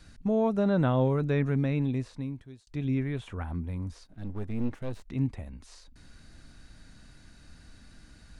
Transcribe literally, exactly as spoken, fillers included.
More than an hour they remain listening to his delirious ramblings, and with interest intense.